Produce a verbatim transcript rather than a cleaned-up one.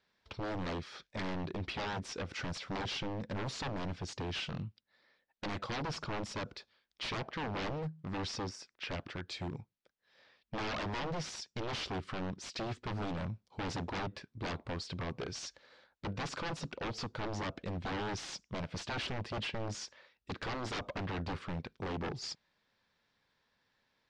whole life and in periods of transformation and also manifestation. And I call this concept chapter one versus chapter two. Now, I learned this initially from Steve Pavlina, who has a great blog post about this. But this concept also comes up in various manifestational teachings. It comes up under different labels.